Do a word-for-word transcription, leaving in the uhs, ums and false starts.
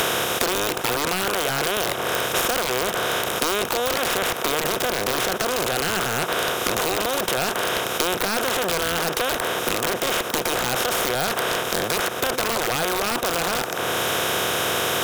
त्रिविमानयाने सर्वे एकोनषष्ट्यधिकद्विशतं जनाः भूमौ च एकादश जनाः च ब्रिटिश् इतिहासस्य दुष्टतमवायुवापदः